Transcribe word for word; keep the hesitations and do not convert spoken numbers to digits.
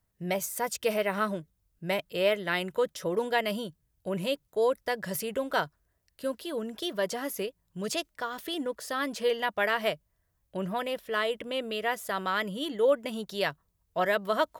मैं सच कह रहा हूँ, मैं एयरलाइन को छोड़ूंगा नहीं, उन्हें कोर्ट तक घसीटूंगा, क्योंकि उनकी वजह से मुझे काफी नुकसान झेलना पड़ा है। उन्होंने फ्लाइट में मेरा सामान ही लोड नहीं किया और अब वह